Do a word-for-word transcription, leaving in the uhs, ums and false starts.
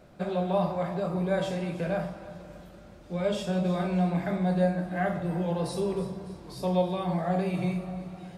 إلا الله وحده لا شريك له وأشهد أن محمدًا عبده ورسوله صلى الله عليه